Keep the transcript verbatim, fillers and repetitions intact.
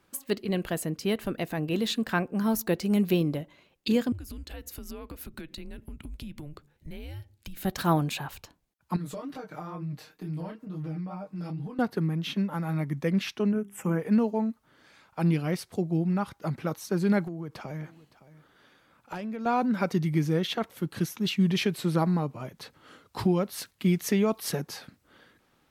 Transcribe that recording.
wird Ihnen präsentiert vom Evangelischen Krankenhaus Göttingen-Wehnde, Ihrem Gesundheitsversorger für Göttingen und Umgebung. Nähe, die Vertrauen schafft. Am Sonntagabend, dem neunten November, nahmen hunderte Menschen an einer Gedenkstunde zur Erinnerung an die Reichspogromnacht am Platz der Synagoge teil. Eingeladen hatte die Gesellschaft für christlich-jüdische Zusammenarbeit, kurz G C J Z.